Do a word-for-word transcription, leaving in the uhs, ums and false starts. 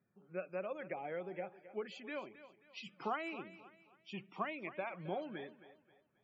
that, that other guy or the guy, what is she doing? She's praying. She's praying at that moment